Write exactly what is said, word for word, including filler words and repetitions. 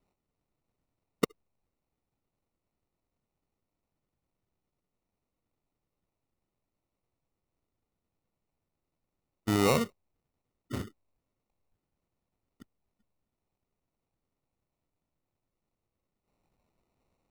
Niye?